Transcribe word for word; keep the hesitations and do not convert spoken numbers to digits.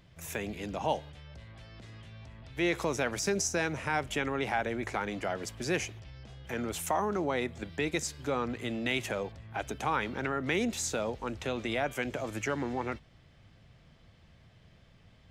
thing in the hull. Vehicles ever since then have generally had a reclining driver's position, and was far and away the biggest gun in NATO at the time, and it remained so until the advent of the German one hundred.